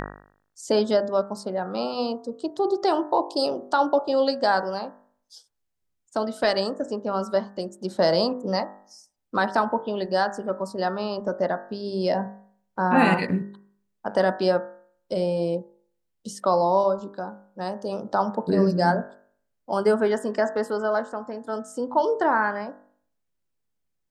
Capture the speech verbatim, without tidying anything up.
seja do aconselhamento, que tudo tem um pouquinho, tá um pouquinho ligado, né? São diferentes, assim, tem umas vertentes diferentes, né? Mas tá um pouquinho ligado, seja o aconselhamento, a terapia, a, É, a terapia é, psicológica, né? Tem, tá um pouquinho exato. ligado. Onde eu vejo, assim, que as pessoas, elas estão tentando se encontrar, né?